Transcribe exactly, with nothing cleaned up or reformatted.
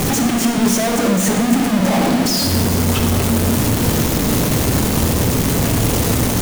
activity resulted in significant problems.